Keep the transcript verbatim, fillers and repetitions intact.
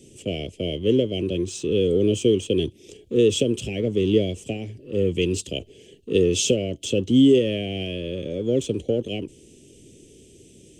fra, fra vælgervandringsundersøgelserne, øh, som trækker vælgere fra øh, Venstre. Øh, så, så de er voldsomt hårdt ramt.